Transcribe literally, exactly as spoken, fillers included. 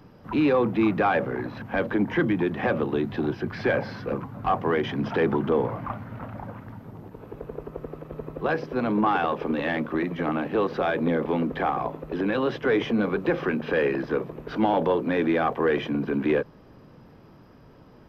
E O D divers have contributed heavily to the success of Operation Stable Door. Less than a mile from the anchorage on a hillside near Vung Tau is an illustration of a different phase of small boat Navy operations in Vietnam.